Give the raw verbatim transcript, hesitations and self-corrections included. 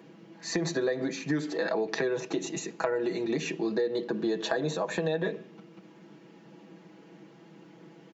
Since the language used at our clearance kits is currently English, will there need to be a Chinese option added?